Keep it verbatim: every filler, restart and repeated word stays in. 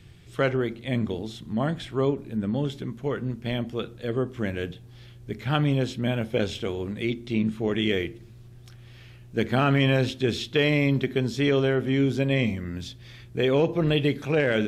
Frederick Engels, Marx wrote in the most important pamphlet ever printed, the Communist Manifesto in eighteen forty-eight. The communists disdain to conceal their views and aims. They openly declare